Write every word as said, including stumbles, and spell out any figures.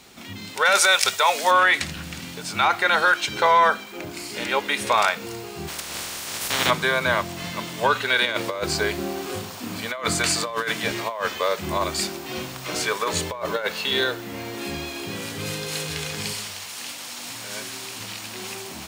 resin, but don't worry, it's not going to hurt your car and you'll be fine. What I'm doing now, I'm working it in, bud, see? If you notice, this is already getting hard, bud, honest. I see a little spot right here.